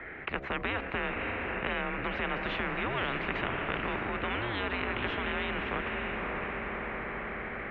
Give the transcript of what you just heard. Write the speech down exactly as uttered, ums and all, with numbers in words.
säkerhetsarbete de senaste tjugo åren till exempel. Och, och de nya regler som vi har infört